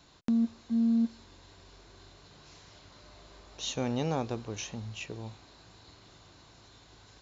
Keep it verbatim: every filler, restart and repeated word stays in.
все не надо больше ничего